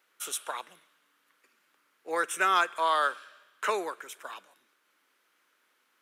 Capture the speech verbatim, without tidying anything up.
problem, or it's not our coworker's problem.